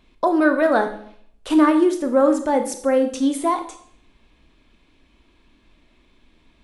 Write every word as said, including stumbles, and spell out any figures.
Oh, Marilla, can I use the Rosebud Spray tea set?